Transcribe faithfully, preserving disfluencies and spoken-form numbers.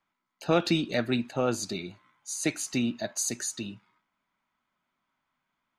Thirty every Thursday, sixty at sixty.